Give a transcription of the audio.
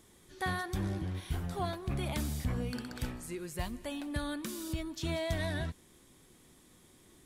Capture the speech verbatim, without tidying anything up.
Tan thoáng thấy em cười, dịu dàng tay nón nghiêng che.